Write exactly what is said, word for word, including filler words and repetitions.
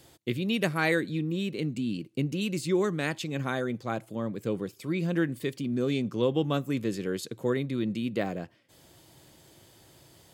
If you need to hire, you need Indeed. Indeed is your matching and hiring platform with over three hundred fifty million global monthly visitors, according to Indeed data.